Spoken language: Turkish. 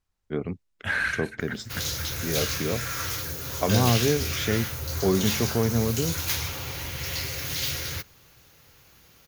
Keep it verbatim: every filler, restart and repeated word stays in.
Diyorum. Çok temiz diye atıyor. Ama Evet. abi şey oyunu çok oynamadığım